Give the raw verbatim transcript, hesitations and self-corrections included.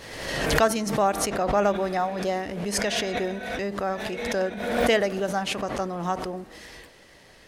Kazincbarcik, a Galagonya, ugye egy büszkeségünk, ők, akiktől tényleg igazán sokat tanulhatunk.